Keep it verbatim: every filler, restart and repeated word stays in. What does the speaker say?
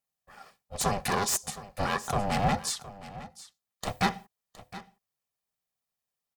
Zum Gast Marco Nimitz.